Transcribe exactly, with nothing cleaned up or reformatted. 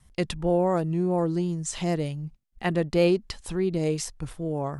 It bore a New Orleans heading and a date three days before.